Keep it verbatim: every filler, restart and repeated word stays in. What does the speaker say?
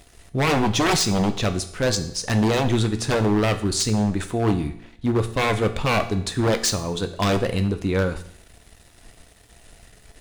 While rejoicing in each other's presence, and the angels of eternal love were singing before you, you were farther apart than two exiles at either end of the earth.